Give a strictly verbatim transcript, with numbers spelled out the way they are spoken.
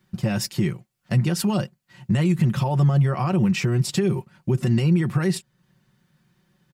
Cast Q. And guess what? Now you can call them on your auto insurance too with the Name Your Price